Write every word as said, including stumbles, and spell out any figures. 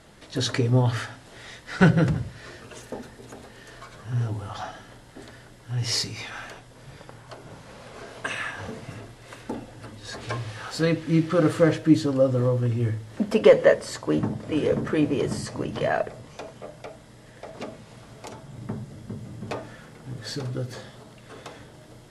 Just came off. Ah well, I see. So you put a fresh piece of leather over here. To get that squeak, the uh, previous squeak out. So that